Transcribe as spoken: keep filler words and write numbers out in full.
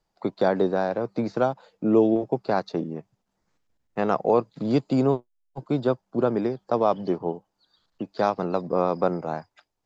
को क्या डिजायर है, और तीसरा लोगों को क्या चाहिए, है ना। और ये तीनों की जब पूरा मिले तब आप देखो कि क्या मतलब बन रहा है।